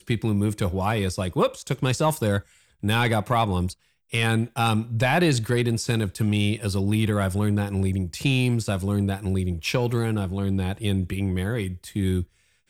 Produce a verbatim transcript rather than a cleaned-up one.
people who move to Hawaii is like, whoops, took myself there. Now I got problems. And um, that is great incentive to me as a leader. I've learned that in leading teams. I've learned that in leading children. I've learned that in being married to